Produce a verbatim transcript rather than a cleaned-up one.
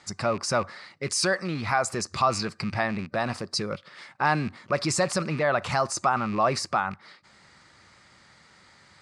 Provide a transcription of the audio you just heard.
of Coke. So it certainly has this positive compounding benefit to it. And like you said something there, like health span and lifespan.